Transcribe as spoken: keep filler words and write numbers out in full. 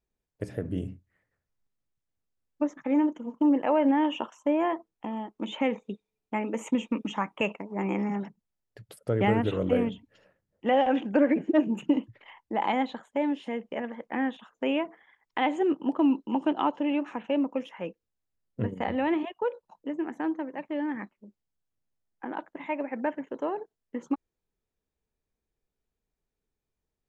بتحبيه؟ بص، خلينا متفقين من الاول ان انا شخصيه آه، مش هيلثي. يعني بس مش مش عكاكه، يعني انا انت بتفطري يعني انا برجر ولا شخصيه ايه؟ مش. لا لا، مش الدرجه دي. لا، انا شخصيه مش هيلثي. انا بح... انا شخصيه. انا اساسا ممكن ممكن اقعد طول اليوم حرفيا ما اكلش حاجه. بس لو انا هاكل لازم استمتع بالاكل اللي انا هاكله. انا اكتر حاجه بحبها في الفطار السموذي.